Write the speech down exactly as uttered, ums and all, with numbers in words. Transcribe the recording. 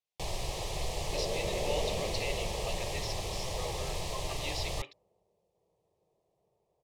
The spin involves rotating like a discus thrower and using rotation